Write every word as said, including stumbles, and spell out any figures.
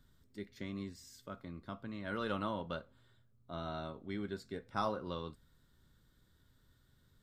Dick Cheney's fucking company. I really don't know, but uh, we would just get pallet loads.